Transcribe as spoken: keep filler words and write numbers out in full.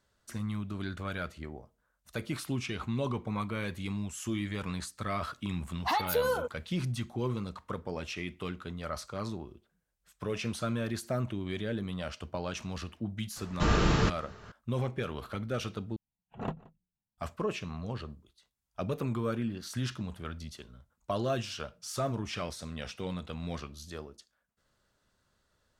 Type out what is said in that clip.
не удовлетворят его. В таких случаях много помогает ему суеверный страх, им внушаемый. Каких диковинок про палачей только не рассказывают. Впрочем, сами арестанты уверяли меня, что палач может убить с одного удара. Но, во-первых, когда же это было? А впрочем, может быть. Об этом говорили слишком утвердительно. Палач же сам ручался мне, что он это может сделать.